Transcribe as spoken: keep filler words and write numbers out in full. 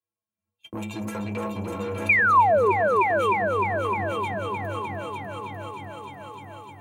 Ich möchte den Kandidaten